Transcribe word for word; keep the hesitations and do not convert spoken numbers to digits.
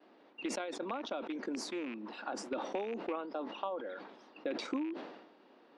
Besides the matcha being consumed as the whole ground-up powder, there are two